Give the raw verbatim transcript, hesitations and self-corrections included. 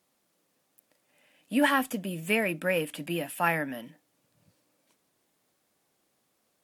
You have to be very brave to be a fireman.